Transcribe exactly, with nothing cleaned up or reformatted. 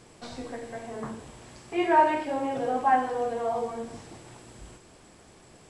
Too quick for him. He'd rather kill me little by little than all at once.